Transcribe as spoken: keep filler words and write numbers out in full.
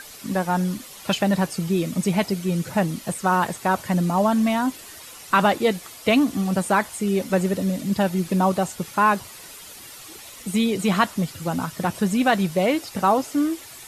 daran verschwendet hat zu gehen. Und sie hätte gehen können. Es war, es gab keine Mauern mehr. Aber ihr Denken, und das sagt sie, weil sie wird in dem Interview genau das gefragt, sie, sie hat nicht drüber nachgedacht. Für sie war die Welt draußen